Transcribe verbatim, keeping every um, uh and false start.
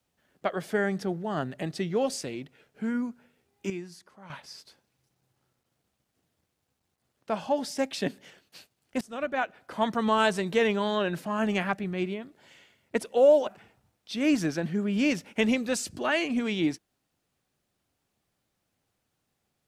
but referring to one, and to your seed, who is Christ. The whole section, it's not about compromise and getting on and finding a happy medium. It's all Jesus and who he is, and him displaying who he is.